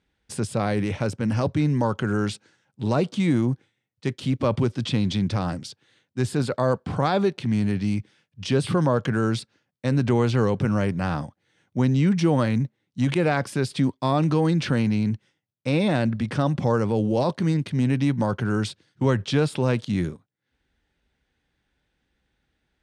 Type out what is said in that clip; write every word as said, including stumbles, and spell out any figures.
Society has been helping marketers like you to keep up with the changing times. This is our private community just for marketers, and the doors are open right now. When you join, you get access to ongoing training and become part of a welcoming community of marketers who are just like you.